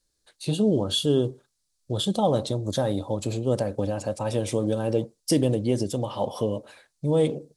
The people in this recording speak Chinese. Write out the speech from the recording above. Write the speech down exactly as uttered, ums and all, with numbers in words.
其实我是我是到了柬埔寨以后，就是热带国家才发现说，原来的这边的椰子这么好喝。因为